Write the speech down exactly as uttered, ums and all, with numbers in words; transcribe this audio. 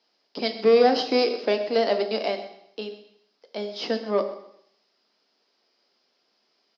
Canberra Street, Frankel Avenue and Enchant Road